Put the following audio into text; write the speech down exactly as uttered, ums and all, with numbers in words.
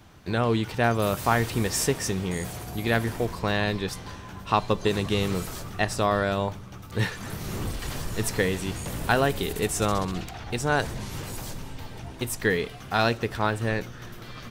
No, you could have a fire team of six in here. You could have your whole clan just hop up in a game of S R L. It's crazy. I like it. It's um, it's not. It's great. I like the content.